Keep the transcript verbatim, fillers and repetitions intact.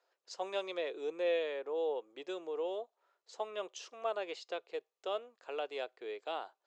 성령님의 은혜로 믿음으로 성령 충만하게 시작했던 갈라디아 교회가